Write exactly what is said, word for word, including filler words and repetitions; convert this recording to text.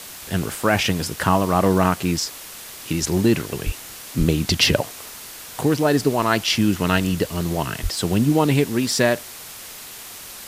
and refreshing as the Colorado Rockies, it is literally made to chill. Coors Light is the one I choose when I need to unwind. So when you want to hit reset,